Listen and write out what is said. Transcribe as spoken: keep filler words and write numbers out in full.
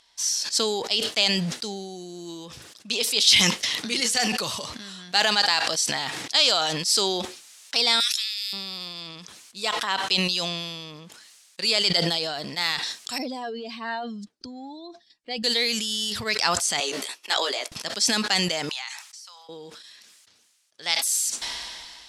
So, I tend to be efficient. Bilisan ko para matapos na. Ayun. So, kailangan kong yakapin yung realidad na yon na, Carla, we have to regularly work outside na ulit. Tapos ng pandemya. So, let's